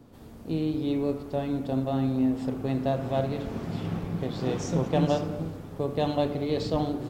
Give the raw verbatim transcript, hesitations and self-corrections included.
E eu que tenho também frequentado várias, quer dizer, com aquela, com aquela criação